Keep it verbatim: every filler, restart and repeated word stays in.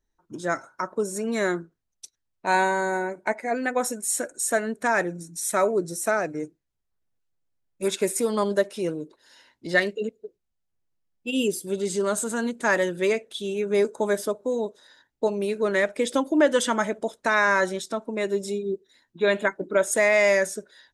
Já a cozinha, a, aquele negócio de sa- sanitário, de saúde, sabe? Eu esqueci o nome daquilo. Já inter... Isso, vigilância sanitária. Veio aqui, veio, conversou com, comigo, né? Porque eles estão com medo de eu chamar reportagem, estão com medo de, de eu entrar com o processo.